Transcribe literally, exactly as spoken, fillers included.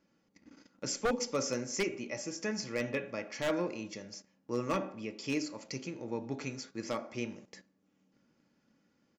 A spokesperson said the assistance rendered by travel agents will not be a case of taking over bookings without payment.